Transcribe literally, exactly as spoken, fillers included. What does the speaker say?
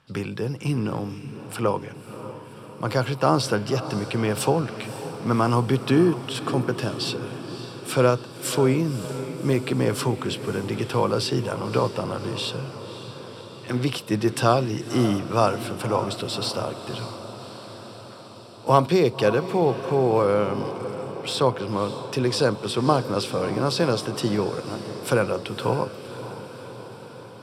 bilden inom förlagen. Man kanske inte anställt jättemycket mer folk, men man har bytt ut kompetenser för att få in mycket mer fokus på den digitala sidan och dataanalyser. En viktig detalj i varför förlaget står så starkt idag. Och han pekade på, på äh, saker som har, till exempel så marknadsföringen de senaste tio åren förändrat totalt.